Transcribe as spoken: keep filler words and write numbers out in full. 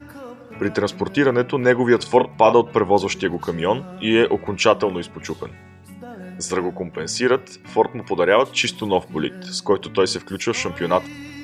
При транспортирането неговият форт пада от превозващия го камион и е окончателно изпочупен. За да го компенсират, Форд му подаряват чисто нов болид, с който той се включва в шампионата.